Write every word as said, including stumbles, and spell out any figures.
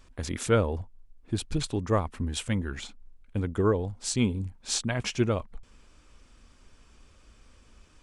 As he fell, his pistol dropped from his fingers, and the girl, seeing, snatched it up.